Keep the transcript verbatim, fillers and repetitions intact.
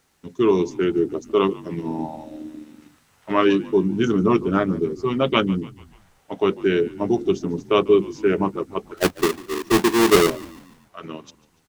苦労しているというか、ストラあのあまりこうリズムに乗れてないので、そういう中に、まあ、こうやって、まあ、僕としてもスタートとしてまたパッと入って、そういうところでは、あの